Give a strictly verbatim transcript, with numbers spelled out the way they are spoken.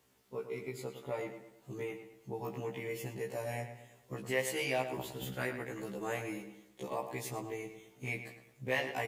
और एक एक सब्सक्राइब हमें बहुत मोटिवेशन देता है। और जैसे ही आप सब्सक्राइब बटन को दबाएंगे तो आपके सामने एक बेल